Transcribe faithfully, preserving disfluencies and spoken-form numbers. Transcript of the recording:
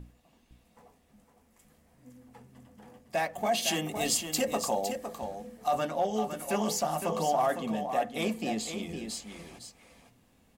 That question, that question is, typical is typical of an old of an philosophical, old philosophical argument, argument that atheists, that atheists use. use.